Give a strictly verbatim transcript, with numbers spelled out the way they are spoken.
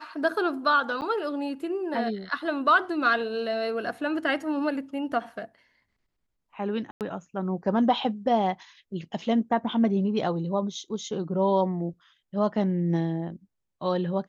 دخلوا في بعض عموما. الاغنيتين ايوه، احلى من بعض مع ال... والافلام بتاعتهم هما الاتنين تحفة. حلوين قوي اصلا. وكمان بحب الافلام بتاعت محمد هنيدي قوي، اللي هو مش وش اجرام، و- اللي هو كان اه اللي هو